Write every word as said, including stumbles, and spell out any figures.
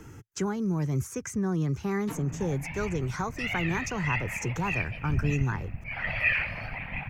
Join more than six million parents and kids building healthy financial habits together on Greenlight.